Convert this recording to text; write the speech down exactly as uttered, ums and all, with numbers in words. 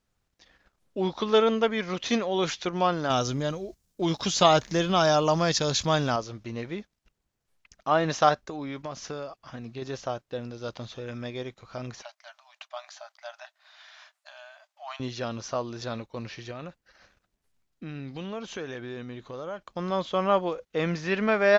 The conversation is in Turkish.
Uykularında bir rutin oluşturman lazım. Yani u- uyku saatlerini ayarlamaya çalışman lazım bir nevi. Aynı saatte uyuması, hani gece saatlerinde zaten söylemeye gerek yok. Hangi saatlerde uyutup hangi saatlerde e, oynayacağını, sallayacağını, konuşacağını. Hmm, Bunları söyleyebilirim ilk olarak. Ondan sonra bu emzirme veya